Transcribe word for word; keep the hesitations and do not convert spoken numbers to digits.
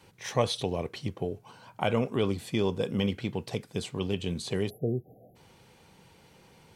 trust a lot of people. I don't really feel that many people take this religion seriously.